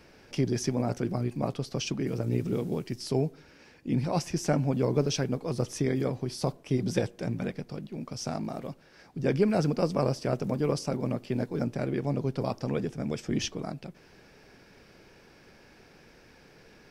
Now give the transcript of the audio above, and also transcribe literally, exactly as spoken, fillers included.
képzésszínvonalát, vagy valamit változtassuk, igazán névről volt itt szó. Én azt hiszem, hogy a gazdaságnak az a célja, hogy szakképzett embereket adjunk a számára. Ugye a gimnáziumot az választja át Magyarországon, akinek olyan tervei vannak, hogy tovább tanul egyetemen vagy főiskolán.